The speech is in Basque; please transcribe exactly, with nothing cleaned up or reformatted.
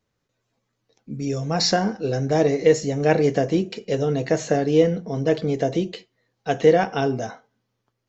Biomasa landare ez-jangarrietatik edo nekazarien hondakinetatik atera ahal da.